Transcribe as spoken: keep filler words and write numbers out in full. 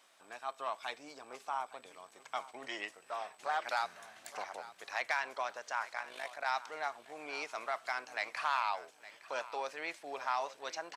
นะครับสำหรับใครที่ยังไม่ทราบก็เดี๋ยวรอติดตามพรุ่งนี้ถูกต้องครับครับผมปิดท้ายการก่อนจะจากกันนะครับเรื่องราวของพรุ่งนี้สำหรับการแถลงข่าวเปิดตัวซีรีส์ Full House เวอร์ชัน